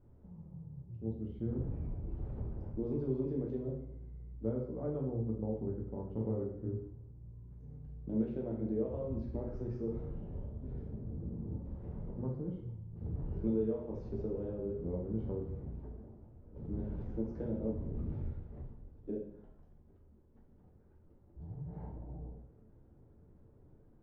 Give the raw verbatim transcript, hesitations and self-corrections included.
Ich muss mich healen. Wo sind sie, wo sind sie? Markier mal. Da ist einer noch mit dem Auto weggefahren. Ich habe beide gekillt. Ja, möchte jemand einen D J haben? Ich mag es nicht so. Magst du nicht? Mit der J hast du jetzt ja drei Jahre. Ja, nimm ich halt. Ne, das kannst keiner haben. Ja.